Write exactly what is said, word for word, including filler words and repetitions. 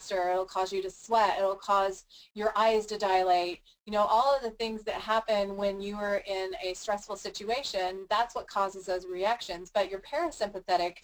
it'll cause you to sweat, it'll cause your eyes to dilate. You know, all of the things that happen when you are in a stressful situation, that's what causes those reactions. But your parasympathetic